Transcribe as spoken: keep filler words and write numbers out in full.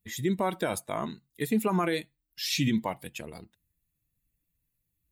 Și din partea asta este inflamare și din partea cealaltă.